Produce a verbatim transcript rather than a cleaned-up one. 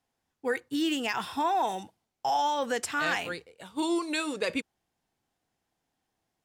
were eating at home all the time. Every, who knew that people